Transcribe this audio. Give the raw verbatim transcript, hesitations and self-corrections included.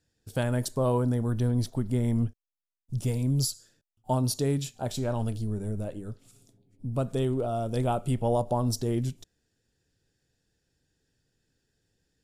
Fan Expo and they were doing Squid Game games on stage. Actually, I don't think you were there that year, but they uh, they got people up on stage